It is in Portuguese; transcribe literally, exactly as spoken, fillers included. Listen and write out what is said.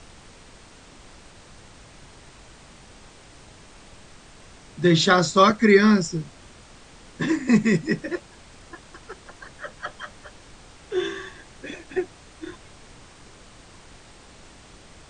Deixar só a criança.